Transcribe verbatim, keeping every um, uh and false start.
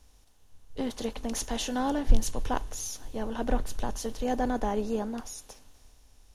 Utryckningspersonalen finns på plats. Jag vill ha brottsplatsutredarna där genast.